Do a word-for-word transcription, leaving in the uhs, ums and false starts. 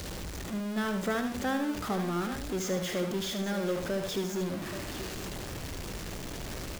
Navratan Korma is a traditional local cuisine.